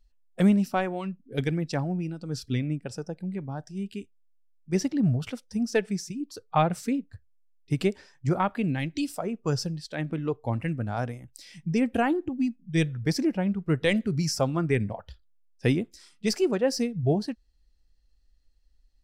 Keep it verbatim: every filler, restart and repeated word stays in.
I mean if I want, अगर मैं चाहूँ भी ना तो मैं एक्सप्लेन नहीं कर सकता, क्योंकि बात ये है कि basically most of things that we see it's are fake. ठीक है, जो आपके ninety-five percent इस टाइम पे लोग कंटेंट बना रहे हैं, they are trying to be, they are basically trying to pretend to be someone they are not. सही है, जिसकी वजह से बहुत से